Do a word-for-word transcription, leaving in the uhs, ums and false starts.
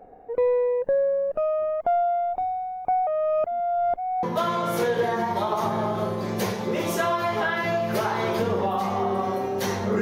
ต้องแสดงออกไม่ใช่ให้ใครก็บอก